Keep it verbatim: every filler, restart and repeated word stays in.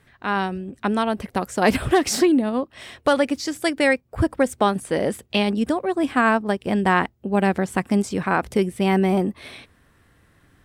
Um, I'm not on TikTok, so I don't actually know. But like, it's just like very quick responses, and you don't really have like in that whatever seconds you have to examine